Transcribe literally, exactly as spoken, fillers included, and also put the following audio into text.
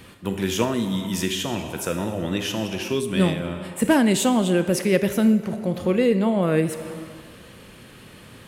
Donc les gens, ils, ils échangent, en fait, c'est un endroit où on échange des choses, mais... Non, euh... c'est pas un échange, parce qu'il n'y a personne pour contrôler, non. Euh,